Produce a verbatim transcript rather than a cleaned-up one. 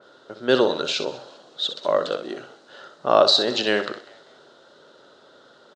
middle initial, so R W. Uh, so engineering